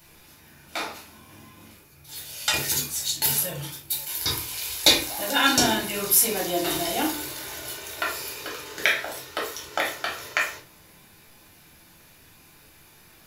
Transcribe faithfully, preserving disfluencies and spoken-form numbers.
طبعا نديرو البصيله ديالنا هنايا